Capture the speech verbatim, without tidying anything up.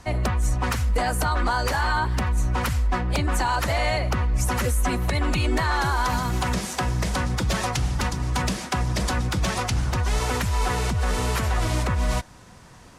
Der Sommer lacht, Interlax bis tief in die Nacht.